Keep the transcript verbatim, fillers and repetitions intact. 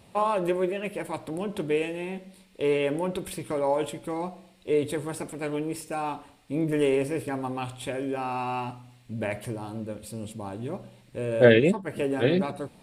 Però devo dire che ha fatto molto bene, è molto psicologico e c'è questa protagonista inglese, si chiama Marcella Beckland, se non sbaglio. Eh, non Ok, so perché gli hanno ok. dato